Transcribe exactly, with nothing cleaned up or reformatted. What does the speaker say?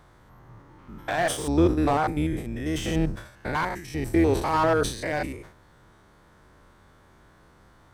Absolutely not. In addition, nitrogen feels higher.